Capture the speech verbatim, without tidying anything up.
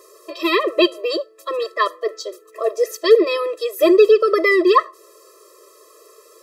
है big B Amitabh Bachchan और जिस फिल्म ने उनकी जिंदगी को बदल दिया